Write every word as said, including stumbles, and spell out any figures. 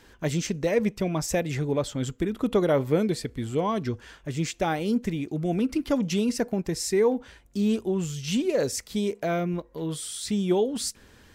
a gente deve ter uma série de regulações. O período que eu estou gravando esse episódio, a gente está entre o momento em que a audiência aconteceu e os dias que um, os C E Os